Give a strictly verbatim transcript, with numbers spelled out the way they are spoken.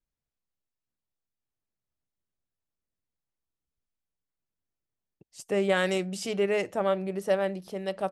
İşte yani bir şeyleri tamam gülü seven dikenine